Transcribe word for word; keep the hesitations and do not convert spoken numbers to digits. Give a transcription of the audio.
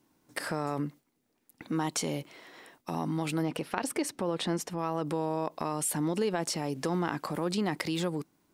máte o, možno nejaké farské spoločenstvo alebo o, sa modlívate aj doma ako rodina krížovú